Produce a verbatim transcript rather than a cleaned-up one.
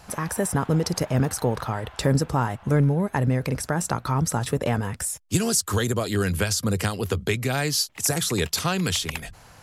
Access not limited to Amex Gold Card. Terms apply. Learn more at americanexpress.com slash with Amex. You know what's great about your investment account with the big guys? It's actually a time machine.